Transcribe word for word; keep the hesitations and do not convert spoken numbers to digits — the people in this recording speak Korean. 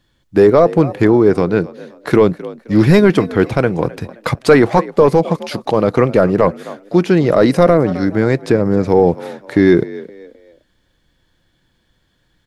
내가 본 배우에서는 그런 유행을 좀 덜 타는 것 같아. 갑자기 확 떠서 확 죽거나 그런 게 아니라 꾸준히 아, 이 사람은 유명했지 하면서 그